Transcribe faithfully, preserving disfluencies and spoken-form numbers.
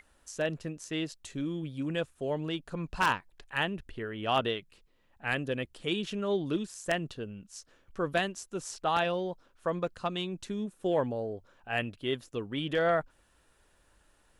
sentences too uniformly compact and periodic, and an occasional loose sentence prevents the style from becoming too formal and gives the reader